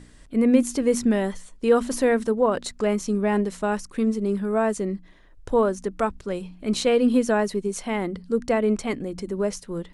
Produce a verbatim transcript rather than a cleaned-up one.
In the midst of this mirth, the officer of the watch, glancing round the fast crimsoning horizon, paused abruptly, and shading his eyes with his hand, looked out intently to the westward.